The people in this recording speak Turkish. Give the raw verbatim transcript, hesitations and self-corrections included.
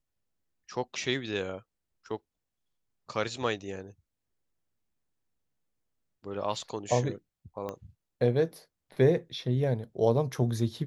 Çok şey bir de ya. Çok karizmaydı yani. Böyle az Abi konuşuyor falan. evet ve şey yani o adam çok zeki